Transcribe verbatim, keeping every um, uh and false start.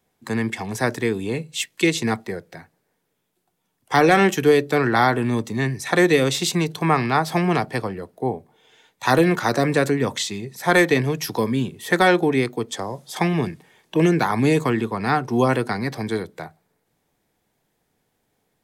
그는 병사들에 의해 쉽게 진압되었다. 반란을 주도했던 라 르노디는 살해되어 시신이 토막나 성문 앞에 걸렸고 다른 가담자들 역시 살해된 후 주검이 쇠갈고리에 꽂혀 성문 또는 나무에 걸리거나 루아르강에 던져졌다.